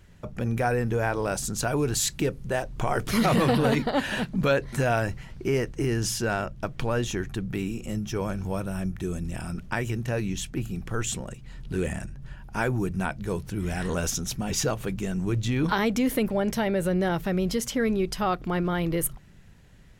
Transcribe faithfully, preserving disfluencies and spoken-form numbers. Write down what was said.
up and got into adolescence. I would have skipped that part probably, but uh, it is uh, a pleasure to be enjoying what I'm doing now. And I can tell you, speaking personally, Luann, I would not go through adolescence myself again, would you? I do think one time is enough. I mean, just hearing you talk, my mind is